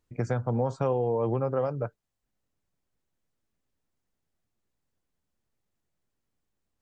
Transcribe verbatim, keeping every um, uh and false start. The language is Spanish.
que sean famosas o alguna otra banda.